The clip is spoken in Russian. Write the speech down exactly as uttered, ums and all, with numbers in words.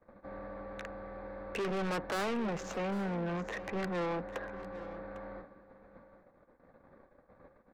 Перемотай на семь минут вперед.